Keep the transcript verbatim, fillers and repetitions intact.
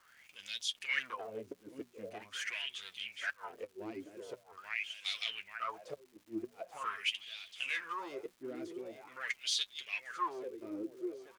And that's going to only benefit you getting stronger in general in life. So right, I would I would tell you to do that first. And then really, if you're asking more specific about food, uh,